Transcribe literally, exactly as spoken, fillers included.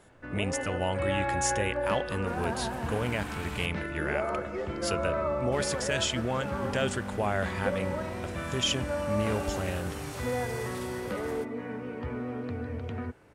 means the longer you can stay out in the woods going after the game that you're after. So the more success you want does require having efficient meal planned